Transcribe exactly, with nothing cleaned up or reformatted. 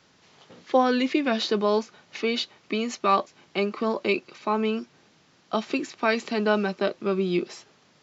for leafy vegetables, fish, bean sprouts and quail egg farming a fixed price tender method will be used